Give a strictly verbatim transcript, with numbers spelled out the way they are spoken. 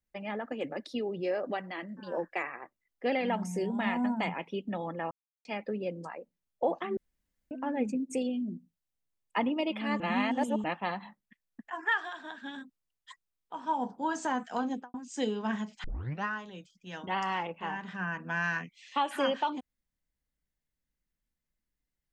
อย่างเงี้ยแล้วก็เห็นว่าคิวเยอะวันนั้นมีโอกาสก็เลยอ๋ลองซื้อมาอตั้งแต่อาทิตย์โน้นแล้วแช่ตู้เย็นไว้โอ้อร่อยอือร่อยจมริงๆอันนี้ไม่ได้อืคาดนะนะสุม นะคะ โอ้โหพูดซะอ้นจะต้องซื้อมาทานได้เลยทีเดียวได้น่าค่ะทานมากถ้าค่ะซื้อต้อง